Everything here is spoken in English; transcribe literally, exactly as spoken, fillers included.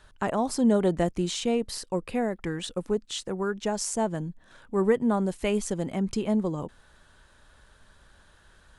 I also noted that these shapes or characters, of which there were just seven, were written on the face of an empty envelope.